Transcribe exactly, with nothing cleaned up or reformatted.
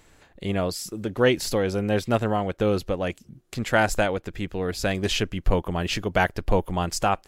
you know, the great stories, and there's nothing wrong with those, but like contrast that with the people who are saying this should be Pokemon. You should go back to Pokemon. Stop